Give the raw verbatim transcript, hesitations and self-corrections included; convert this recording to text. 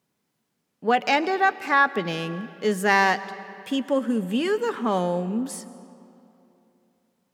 What ended up happening is that people who view the homes